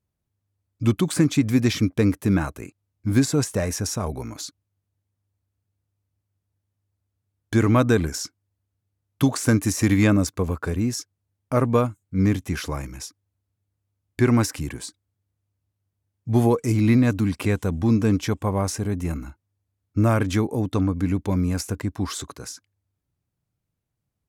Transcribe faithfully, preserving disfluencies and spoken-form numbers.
du tūkstančiai dvidešimt penkti metai. Visos teisės saugomos. Pirma dalis. Tūkstantis ir vienas pavakarys arba mirti iš laimės. Pirmas skyrius. Buvo eilinė dulkėta bundančio pavasario diena. Nardžiau automobiliu po miestą kaip užsuktas.